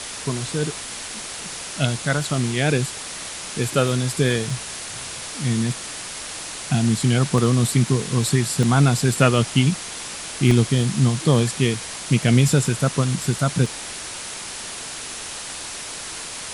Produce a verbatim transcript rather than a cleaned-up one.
conocer uh, caras familiares. He estado en este, en este uh, misionero por unos cinco o seis semanas. He estado aquí y lo que noto es que mi camisa se está, se está apretando.